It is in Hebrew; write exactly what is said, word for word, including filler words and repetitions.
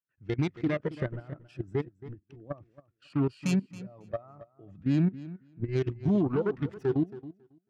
ומתחילת השנה, שזה מטורף, שלושים וארבעה עובדים נהרגו, לא רק נפצעו,